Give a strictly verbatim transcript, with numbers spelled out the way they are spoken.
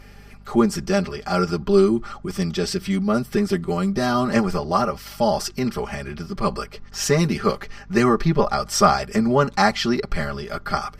Coincidentally, out of the blue, within just a few months, things are going down, and with a lot of false info handed to the public. Sandy Hook, there were people outside, and one actually apparently a cop.